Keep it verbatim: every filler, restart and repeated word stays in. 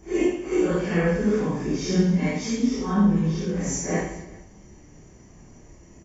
Your character from fiction can change one major aspect